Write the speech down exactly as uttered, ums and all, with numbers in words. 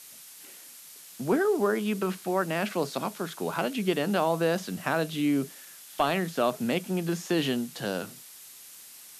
Where were you before Nashville Software School? How did you get into all this, and how did you find yourself making a decision to